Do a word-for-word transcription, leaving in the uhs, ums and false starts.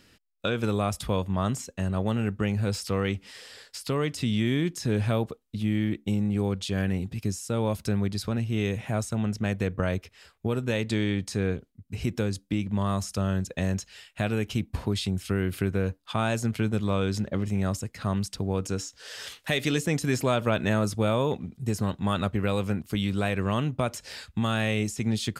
over the last twelve months, and I wanted to bring her story story to you to help you in your journey, because so often we just want to hear how someone's made their break. What do they do to hit those big milestones, and how do they keep pushing through, through the highs and through the lows and everything else that comes towards us. Hey, if you're listening to this live right now as well, this might not be relevant for you later on, but my signature